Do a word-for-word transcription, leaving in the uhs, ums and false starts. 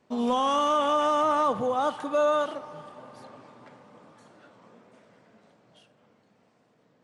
الله أكبر.